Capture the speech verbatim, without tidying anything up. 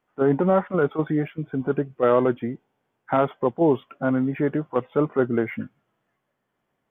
The International Association Synthetic Biology has proposed an initiative for self-regulation.